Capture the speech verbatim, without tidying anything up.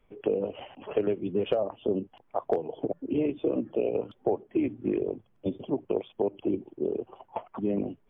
Elevii deja sunt acolo. Ei sunt sportivi, instructori sportivi din